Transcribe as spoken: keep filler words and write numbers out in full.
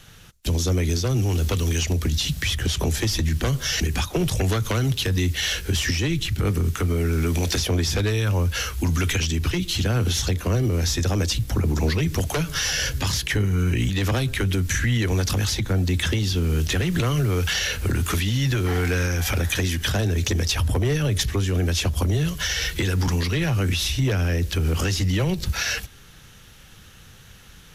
Dans un magasin, nous, on n'a pas d'engagement politique puisque ce qu'on fait, c'est du pain. Mais par contre, on voit quand même qu'il y a des euh, sujets qui peuvent, comme euh, l'augmentation des salaires euh, ou le blocage des prix, qui là serait quand même assez dramatique pour la boulangerie. Pourquoi ? Parce que euh, il est vrai que depuis, on a traversé quand même des crises euh, terribles, hein, le, le Covid, euh, la, enfin la crise Ukraine avec les matières premières, explosion des matières premières, et la boulangerie a réussi à être résiliente.